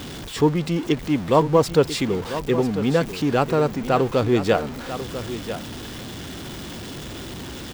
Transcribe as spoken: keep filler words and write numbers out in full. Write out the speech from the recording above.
ছবিটি একটি ব্লকবাস্টার ছিল এবং মীনাক্ষী রাতারাতি তারকা হয়ে যান।